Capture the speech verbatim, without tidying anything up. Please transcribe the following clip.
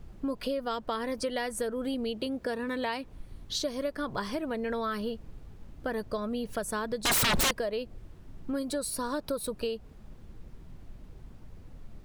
मूंखे वापार जे लाइ ज़रूरी मीटिंग करण लाइ शहर खां ॿाहिरि वञिणो आहे, पर क़ौमी फ़साद जे करे मुंहिंजो साहु थो सुके।